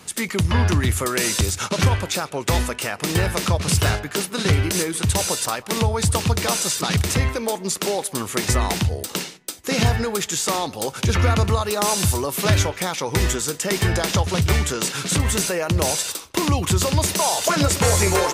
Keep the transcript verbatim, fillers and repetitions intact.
Speak of rudery for ages. A proper chap will doff a cap and never cop a slap, because the lady knows a topper type will always stop a gutter snipe. Take the modern sportsman, for example. They have no wish to sample, just grab a bloody armful of flesh or cash or hooters and take and dash off like looters. Suitors they are not, polluters on the spot. When the sporting wars